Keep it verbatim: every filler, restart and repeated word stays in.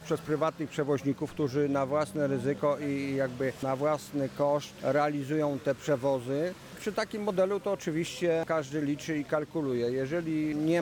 przez prywatnych przewoźników, którzy na własne ryzyko i jakby na własny koszt realizują te przewozy. Przy takim modelu to oczywiście każdy liczy i kalkuluje. Jeżeli nie